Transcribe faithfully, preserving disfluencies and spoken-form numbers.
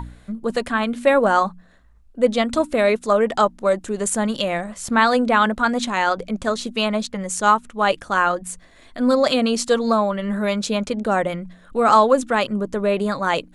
With a kind farewell, the gentle fairy floated upward through the sunny air, smiling down upon the child until she vanished in the soft white clouds, and little Annie stood alone in her enchanted garden, where all was brightened with the radiant light,